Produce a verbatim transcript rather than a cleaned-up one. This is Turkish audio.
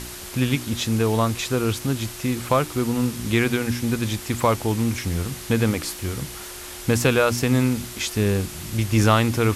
emeklilik içinde olan kişiler arasında ciddi fark ve bunun geri dönüşünde de ciddi fark olduğunu düşünüyorum. Ne demek istiyorum? Mesela senin işte bir design tarafı